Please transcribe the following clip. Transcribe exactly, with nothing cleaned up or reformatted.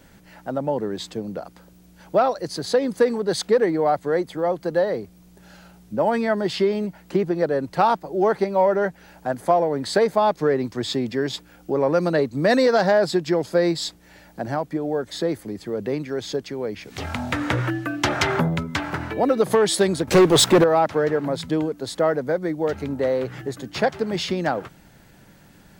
and the motor is tuned up. Well, it's the same thing with the skidder you operate throughout the day. Knowing your machine, keeping it in top working order, and following safe operating procedures will eliminate many of the hazards you'll face and help you work safely through a dangerous situation. One of the first things a cable skidder operator must do at the start of every working day is to check the machine out.